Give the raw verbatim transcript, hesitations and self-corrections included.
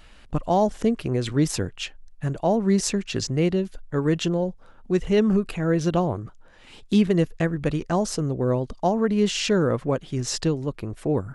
But all thinking is research, and all research is native, original, with him who carries it on, even if everybody else in the world already is sure of what he is still looking for.